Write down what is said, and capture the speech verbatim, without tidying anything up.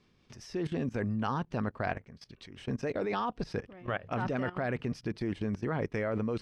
decisions are not democratic institutions. They are the opposite right. Right. of Top democratic down. institutions. You're right. They are the most